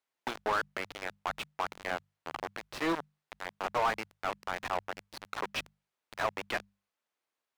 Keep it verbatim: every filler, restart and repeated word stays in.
we weren't making as much money as I was hoping to. Although I needed outside help, I needed some coaching to help me get